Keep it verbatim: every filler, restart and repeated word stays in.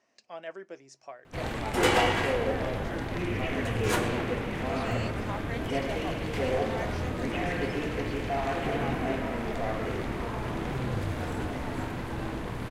on everybody's part.